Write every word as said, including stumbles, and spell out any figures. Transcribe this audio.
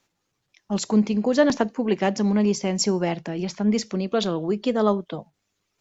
Els continguts han estat publicats amb una llicència oberta i estan disponibles al wiki de l'autor.